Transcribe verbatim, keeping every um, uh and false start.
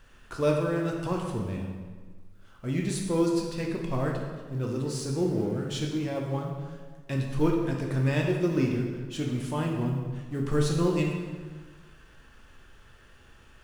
Clever and a thoughtful man. Are you disposed to take a part in a little civil war, should we have one, and put at the command of the leader, should we find one, your personal in...